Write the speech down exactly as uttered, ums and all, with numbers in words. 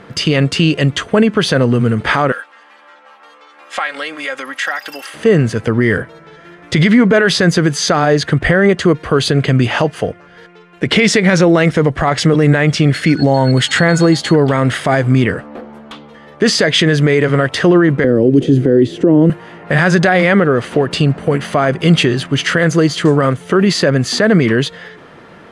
T N T, and twenty percent aluminum powder. Finally, we have the retractable fins at the rear. To give you a better sense of its size, comparing it to a person can be helpful. The casing has a length of approximately nineteen feet long, which translates to around five meters. This section is made of an artillery barrel, which is very strong, and has a diameter of fourteen point five inches, which translates to around thirty-seven centimeters.